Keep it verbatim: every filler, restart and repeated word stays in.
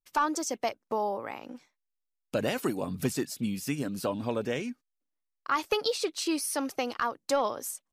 Found it a bit boring. But everyone visits museums on holiday. I think you should choose something outdoors,